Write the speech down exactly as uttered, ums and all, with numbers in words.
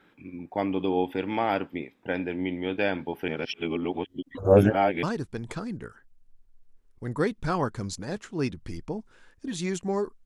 mm, quando dovevo fermarmi, prendermi il mio tempo, finire quello così. Might have been kinder. When great power comes naturally to people, it is used more